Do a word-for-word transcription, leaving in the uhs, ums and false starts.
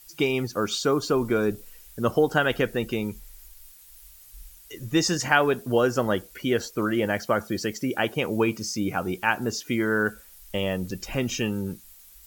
games are so, so good. And the whole time I kept thinking, this is how it was on like P S three and Xbox three sixty. I can't wait to see how the atmosphere and the tension